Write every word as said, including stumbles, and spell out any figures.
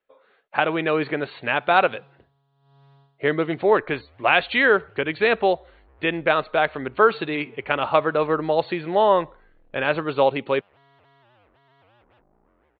How do we know he's going to snap out of it here moving forward? Because last year, good example, didn't bounce back from adversity. It kind of hovered over him all season long, and as a result, he played